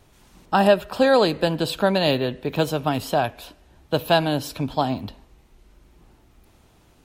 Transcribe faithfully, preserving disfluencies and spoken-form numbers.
I have clearly been discriminated because of my sex, the feminists complained.